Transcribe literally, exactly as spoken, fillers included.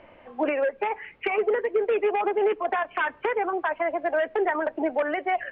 গুলি রয়েছে সেইগুলোতে কিন্তু ইতিমধ্যে তিনি প্রচার সারছেন এবং তার সাথে সাথে রয়েছেন যেমনটা তুমি বললে যে